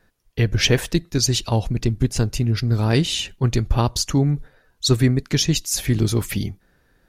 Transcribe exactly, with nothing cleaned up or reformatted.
Er beschäftigte sich auch mit dem Byzantinischen Reich und dem Papsttum sowie mit Geschichtsphilosophie.